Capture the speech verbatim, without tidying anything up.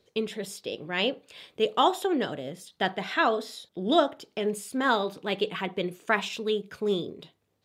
Interesting, right? They also noticed that the house looked and smelled like it had been freshly cleaned.